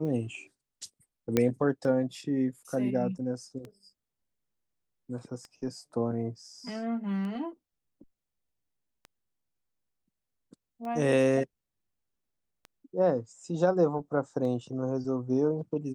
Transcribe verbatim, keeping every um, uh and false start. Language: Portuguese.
Exatamente. É bem importante ficar Sim. ligado nessas, nessas questões. Uhum. É, é, se já levou pra frente e não resolveu, infelizmente.